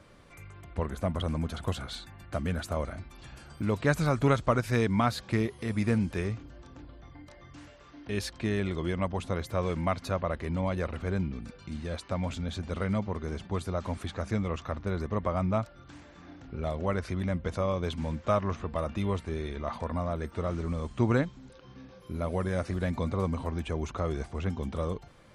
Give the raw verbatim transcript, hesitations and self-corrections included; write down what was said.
porque están pasando muchas cosas, también hasta ahora, ¿eh? Lo que a estas alturas parece más que evidente es que el gobierno ha puesto al Estado en marcha para que no haya referéndum. Y ya estamos en ese terreno porque después de la confiscación de los carteles de propaganda, la Guardia Civil ha empezado a desmontar los preparativos de la jornada electoral del uno de octubre. La Guardia Civil ha encontrado, mejor dicho, ha buscado y después ha encontrado